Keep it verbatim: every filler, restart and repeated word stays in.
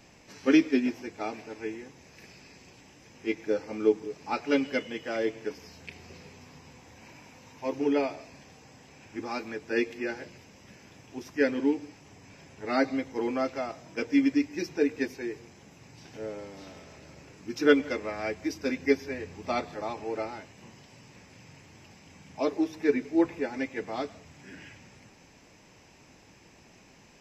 बड़ी तेजी से काम कर रही है। एक हम लोग आकलन करने का एक फॉर्मूला विभाग ने तय किया है। उसके अनुरूप राज्य में कोरोना का गतिविधि किस तरीके से विचरण कर रहा है, किस तरीके से उतार चढ़ाव हो रहा है, और उसके रिपोर्ट के आने के बाद